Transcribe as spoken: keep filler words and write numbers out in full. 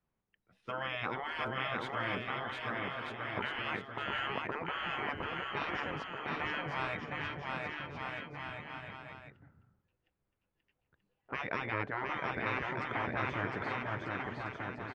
I got you. I got you.